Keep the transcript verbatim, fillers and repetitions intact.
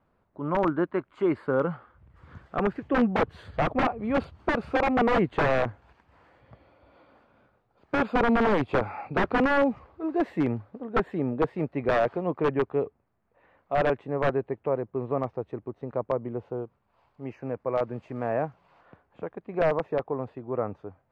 cu noul D T E C Chaser am găsit un băț. Acum eu sper să rămân aici. Sper să rămân aici. Dacă nu, îl găsim. Îl găsim. Găsim tigaia, că nu cred eu că are altcineva detectoare în zona asta cel puțin capabilă să mișune pe la adâncimea aia. Așa că tigaia va fi acolo în siguranță.